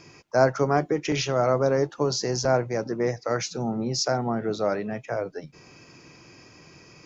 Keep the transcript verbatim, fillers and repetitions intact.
در کمک به کشورها برای توسعه ظرفیت بهداشت عمومی سرمایه‌گذاری نکردهایم.